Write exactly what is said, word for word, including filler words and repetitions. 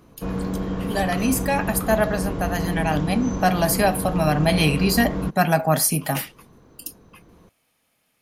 L'arenisca està representada generalment per la seva forma vermella i grisa i per la quarsita.